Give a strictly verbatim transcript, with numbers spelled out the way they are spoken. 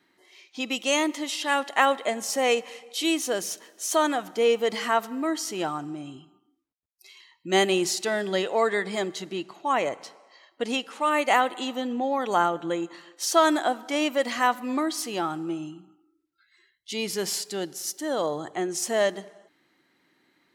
He began to shout out and say, "Jesus, Son of David, have mercy on me." Many sternly ordered him to be quiet, but he cried out even more loudly, "Son of David, have mercy on me." Jesus stood still and said,